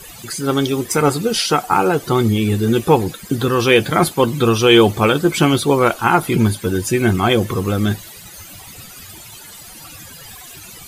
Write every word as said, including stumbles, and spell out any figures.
Akcyza będzie coraz wyższa, ale to nie jedyny powód. Drożeje transport, drożeją palety przemysłowe, a firmy spedycyjne mają problemy.